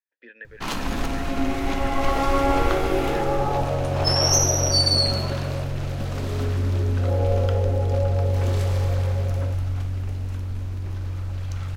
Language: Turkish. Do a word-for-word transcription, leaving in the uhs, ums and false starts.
Birine böyle.